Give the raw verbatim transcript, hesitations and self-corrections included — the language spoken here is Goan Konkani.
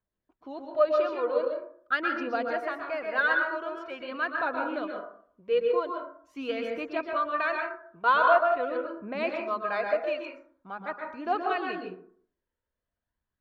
खूब पयशे मोडून आनी जिवाचे सामके रान करून स्टेडियमांत पाविल्लो देखून सीएसकेच्या पंगडान बाबत खेळून मॅच वगडायतकीच म्हाका तिडक मारली.